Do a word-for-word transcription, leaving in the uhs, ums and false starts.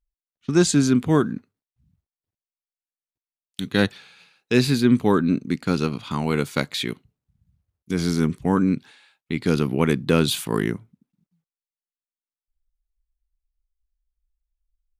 So this is important. Okay? This is important because of how it affects you. This is important because of what it does for you.